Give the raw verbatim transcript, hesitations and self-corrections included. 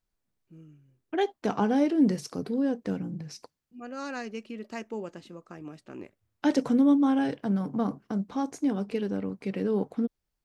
うん、あれって洗えるんですか？どうやって洗うんですか？丸洗いできるタイプを私は買いましたね。あ、じゃあこのまま洗え、あの、まあ、あのパーツには分けるだろうけれど、この